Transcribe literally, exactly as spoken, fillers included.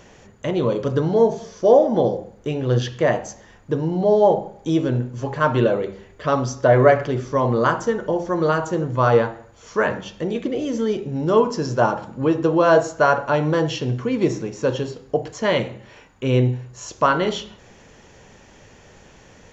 Anyway, but the more formal English gets, the more even vocabulary comes directly from Latin or from Latin via French. And you can easily notice that with the words that I mentioned previously, such as obtain in Spanish.